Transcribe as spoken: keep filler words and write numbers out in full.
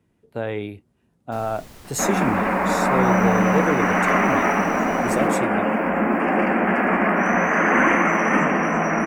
the uh, decision makers. So the level of autonomy is actually